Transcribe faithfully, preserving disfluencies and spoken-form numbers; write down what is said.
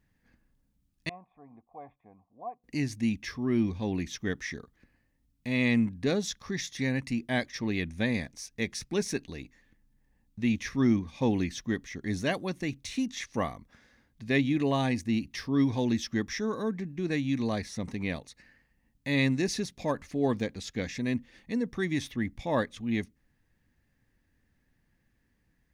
Answering the question, what is the true Holy Scripture? And does Christianity actually advance explicitly the true Holy Scripture? Is that what they teach from? Do they utilize the true Holy Scripture, or do they utilize something else? And this is part four of that discussion. And in the previous three parts, we have